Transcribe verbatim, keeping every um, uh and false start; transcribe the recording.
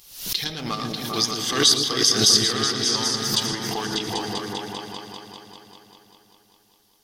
Kennebec was the first place in Sierra Leone to report Ebola.